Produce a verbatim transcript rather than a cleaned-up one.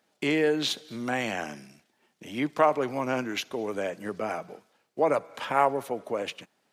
is man? Now, you probably want to underscore that in your Bible. What a powerful question.